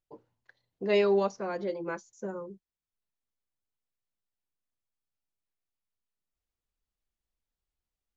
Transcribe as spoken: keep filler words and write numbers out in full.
Ganhou o Oscar lá de animação.